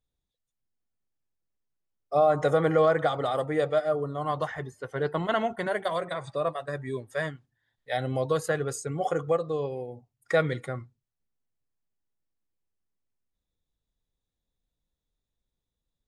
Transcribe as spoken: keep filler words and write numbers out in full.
اه انت فاهم، اللي هو ارجع بالعربيه بقى، وان انا اضحي بالسفريه. طب ما انا ممكن ارجع وارجع في طياره بعدها بيوم، فاهم؟ يعني الموضوع سهل، بس المخرج برضه. كمل كمل.